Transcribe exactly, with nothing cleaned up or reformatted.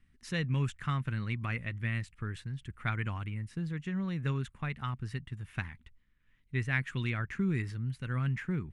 said most confidently by advanced persons to crowded audiences, are generally those quite opposite to the fact. It is actually our truisms that are untrue.